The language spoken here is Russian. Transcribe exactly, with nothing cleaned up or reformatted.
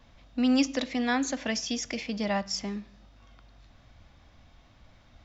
министр финансов российской федерации